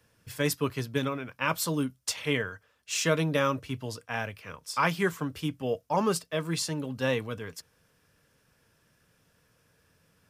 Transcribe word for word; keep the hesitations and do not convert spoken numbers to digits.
Facebook has been on an absolute tear, shutting down people's ad accounts. I hear from people almost every single day, whether it's